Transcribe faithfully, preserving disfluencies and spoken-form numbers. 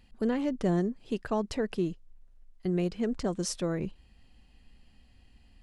When I had done, he called Turkey and made him tell the story.